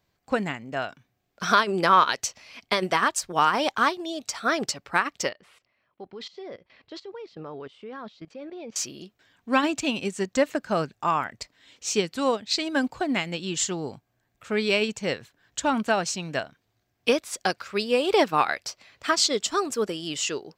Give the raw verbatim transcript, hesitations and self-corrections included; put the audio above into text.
困难的。I'm not, and that's why I need time to practice. 我不是，这是为什么我需要时间练习。Writing is a difficult art. 写作是一门困难的艺术。Creative, 创造性的。It's a creative art. 它是创作的艺术。